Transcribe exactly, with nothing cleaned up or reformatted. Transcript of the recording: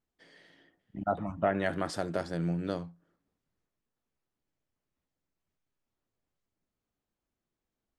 Las montañas más altas del mundo.